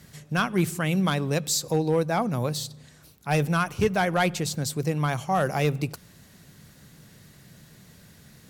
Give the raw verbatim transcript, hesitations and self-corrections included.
not refrained my lips, O Lord, thou knowest. I have not hid thy righteousness within my heart. I have declared